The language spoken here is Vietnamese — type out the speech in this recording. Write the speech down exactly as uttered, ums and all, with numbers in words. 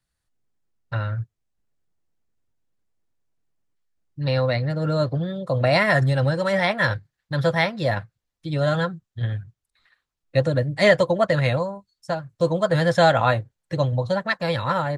À, mèo bạn nó tôi đưa cũng còn bé, hình như là mới có mấy tháng à, năm sáu tháng gì à, chứ vừa lớn lắm. Ừ. Kiểu tôi định ấy là tôi cũng có tìm hiểu, sao tôi cũng có tìm hiểu sơ sơ rồi, tôi còn một số thắc mắc nhỏ nhỏ thôi,